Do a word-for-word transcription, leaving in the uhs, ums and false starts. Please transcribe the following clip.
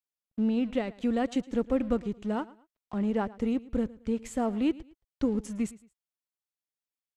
मी Dracula चित्रपट बघितला आणि रात्री प्रत्येक सावलीत तोच दिस